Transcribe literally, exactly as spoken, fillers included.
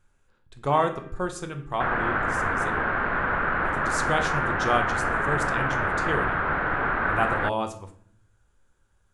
to guard the person and property of the citizen, that the discretion of the judge is the first engine of tyranny, and that the laws of a